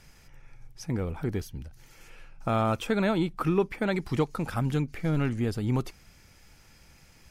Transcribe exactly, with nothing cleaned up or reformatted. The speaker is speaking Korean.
생각을 하게 됐습니다. 아, 최근에요, 이 글로 표현하기 부족한 감정 표현을 위해서 이모티콘